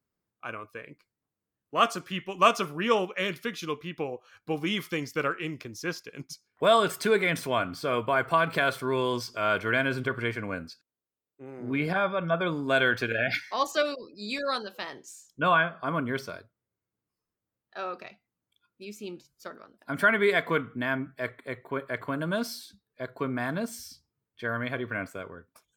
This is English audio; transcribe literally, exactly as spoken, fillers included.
I don't think. Lots of people, lots of real and fictional people believe things that are inconsistent. Well, it's two against one. So by podcast rules, uh, Jordana's interpretation wins. Mm. We have another letter today. Also, you're on the fence. No, I, I'm on your side. Oh, okay. You seemed sort of on the fence. I'm trying to be equinam, equi, equinimous, equimanus. Jeremy, how do you pronounce that word?